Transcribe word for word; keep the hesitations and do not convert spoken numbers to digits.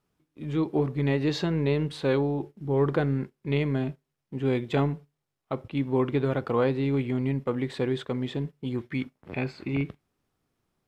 जो organisation names है वो बोर्ड का नेम है। जो एग्ज़ाम आपकी बोर्ड के द्वारा करवाई जाएगी वो union public service commission U P S C